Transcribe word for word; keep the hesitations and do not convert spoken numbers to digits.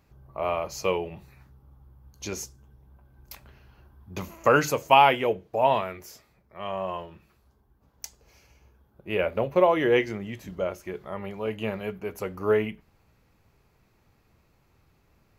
Uh, so just diversify your bonds. Um, yeah, don't put all your eggs in the YouTube basket. I mean, again, it, it's a great,